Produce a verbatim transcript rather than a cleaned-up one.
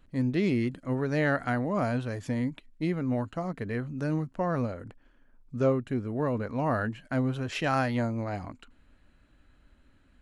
Indeed, over there I was, I think, even more talkative than with Parload, though to the world at large I was a shy young lout.